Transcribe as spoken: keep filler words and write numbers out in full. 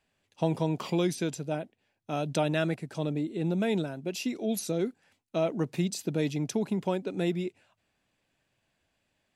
Hong Kong closer to that uh, dynamic economy in the mainland. But she also uh, repeats the Beijing talking point that maybe